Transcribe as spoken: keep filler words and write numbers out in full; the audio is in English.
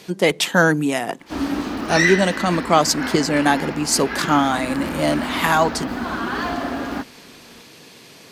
that term yet. Um, you're going to come across some kids that are not going to be so kind, and how to